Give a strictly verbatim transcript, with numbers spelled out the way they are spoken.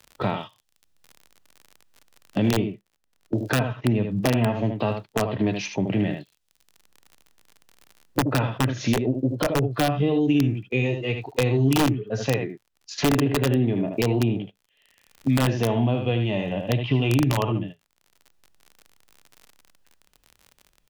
carro. Amigo, o carro tinha bem à vontade quatro metros de comprimento. O carro parecia. O, o, carro, o carro é lindo. É, é, é lindo, a sério. Sem brincadeira nenhuma. É lindo. Mas é uma banheira. Aquilo é enorme.